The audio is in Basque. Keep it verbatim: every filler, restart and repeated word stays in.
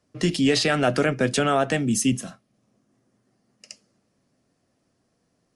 Erlojutik ihesean datorren pertsona baten bizitza.